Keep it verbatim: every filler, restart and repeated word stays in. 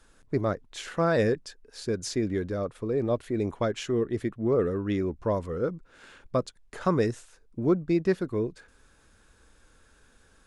"We might try it," said Celia doubtfully, not feeling quite sure if it were a real proverb, "but cometh would be difficult."